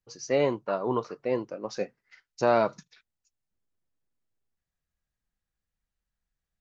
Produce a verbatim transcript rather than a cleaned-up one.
sesenta, uno setenta, no sé. O sea,